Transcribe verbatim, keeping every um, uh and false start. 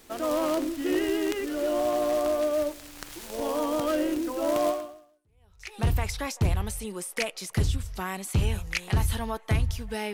Matter of fact, scratch that, I'ma see you a stat just cause you fine as hell. And I told him, well, thank you, baby.